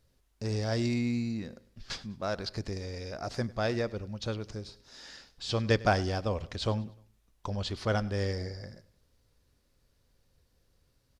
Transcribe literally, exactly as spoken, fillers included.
Eh, hay bares que te hacen paella, pero muchas veces son de paellador, que son como si fueran de...